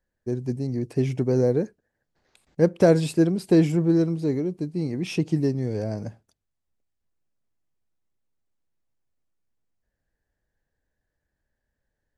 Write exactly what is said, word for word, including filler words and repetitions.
dediğin gibi tecrübeleri. Hep tercihlerimiz tecrübelerimize göre dediğin gibi şekilleniyor yani.